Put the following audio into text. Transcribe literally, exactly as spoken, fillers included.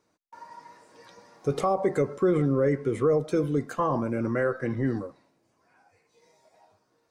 The topic of prison rape is relatively common in American humor.